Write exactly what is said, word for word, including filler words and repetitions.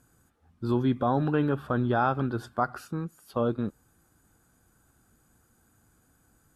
So wie Baumringe von Jahren des Wachsens zeugen